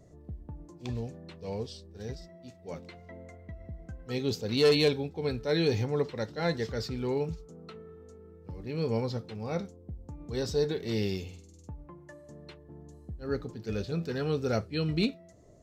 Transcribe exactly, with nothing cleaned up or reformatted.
uno, dos, tres y cuatro. Me gustaría ahí algún comentario, dejémoslo por acá, ya casi lo abrimos, vamos a acomodar. Voy a hacer eh, una recapitulación. Tenemos Drapion B,